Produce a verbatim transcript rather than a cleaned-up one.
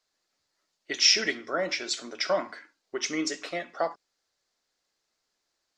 It's shooting branches from the trunk, which means it can't properly